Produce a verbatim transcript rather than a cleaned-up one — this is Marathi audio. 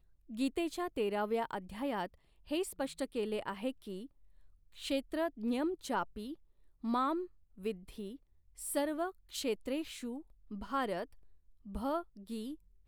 गीतेच्या तेराव्या अध्यायात हे स्पष्ट केले आहे की क्षेत्र ज्ञं चापि मां विद्धि सर्व क्षेत्रेषु भारत भ गी